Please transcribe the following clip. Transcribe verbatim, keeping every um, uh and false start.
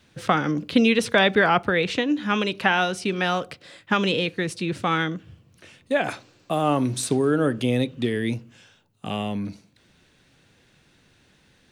farm. Can you describe your operation? How many cows you milk? How many acres do you farm? Yeah. Um, so we're an organic dairy. Um,